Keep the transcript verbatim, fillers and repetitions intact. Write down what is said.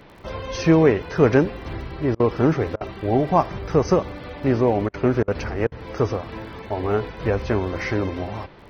区位特征，例如衡水的文化特色，例如我们衡水的产业特色，我们也进入了深入的谋划。